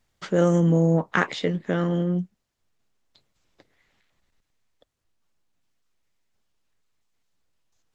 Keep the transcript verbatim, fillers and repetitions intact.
film or action film?